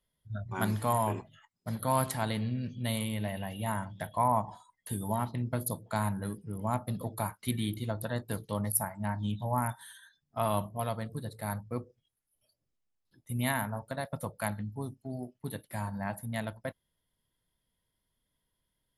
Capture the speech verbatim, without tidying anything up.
มันก็มันก็ชาเลนจ์ในหลายๆอย่างแต่ก็ถือว่าเป็นประสบการณ์หรือหรือว่าเป็นโอกาสที่ดีที่เราจะได้เติบโตในสายงานนี้เพราะว่าเอ่อพอเราเป็นผู้จัดการปุ๊บทีเนี้ยเราก็ได้ประสบการณ์เป็นผู้ผู้ผู้จัดการแล้วทีเนี้ยเราก็ไป